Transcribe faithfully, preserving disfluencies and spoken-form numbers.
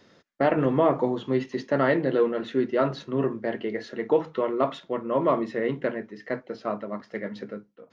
Pärnu maakohus mõistis täna ennelõunal süüdi Ants Nurnbergi, kes oli kohtu all lapsporno omamise ja internetis kättesaadavaks tegemise tõttu.